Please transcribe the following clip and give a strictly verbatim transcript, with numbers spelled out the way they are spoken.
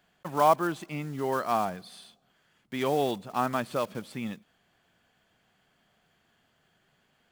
robbers in your eyes. Behold, I myself have seen it.